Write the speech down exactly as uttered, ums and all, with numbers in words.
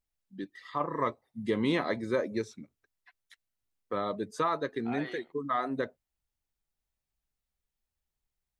بتحرك جميع اجزاء جسمك، فبتساعدك ان انت أيوه يكون عندك